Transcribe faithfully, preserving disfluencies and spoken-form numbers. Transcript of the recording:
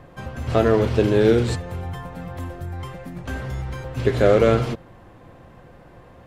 Hunter with the news. Dakota.